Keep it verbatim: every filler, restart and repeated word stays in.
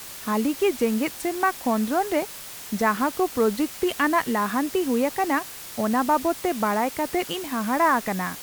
ᱦᱟᱹᱞᱤᱜᱮ ᱡᱮᱜᱮᱫ ᱥᱮᱨᱢᱟ ᱠᱷᱚᱸᱫᱽᱨᱚᱱ ᱨᱮ ᱡᱟᱦᱟᱸ ᱠᱚ ᱯᱨᱚᱡᱩᱠᱛᱤ ᱟᱱᱟᱜ ᱞᱟᱦᱟᱱᱛᱤ ᱦᱩᱭ ᱟᱠᱟᱱᱟ ᱚᱱᱟ ᱵᱟᱵᱚᱫ ᱛᱮ ᱵᱟᱰᱟᱭ ᱠᱟᱛᱮᱫ ᱤᱧ ᱦᱟᱦᱟᱲᱟ ᱟᱠᱟᱱᱟ ᱾